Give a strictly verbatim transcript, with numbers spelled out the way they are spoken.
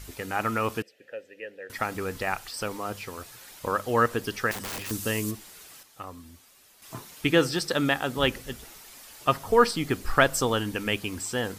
And I don't know if it's because, again, they're trying to adapt so much, or or, or if it's a translation thing. Um, because just, ima- like, of course you could pretzel it into making sense,